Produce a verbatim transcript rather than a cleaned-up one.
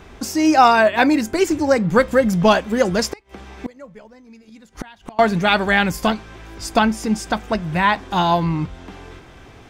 See, uh, I mean, it's basically like Brick Rigs, but realistic. With no building. I mean, you just crash cars and drive around and stunt stunts and stuff like that. Um,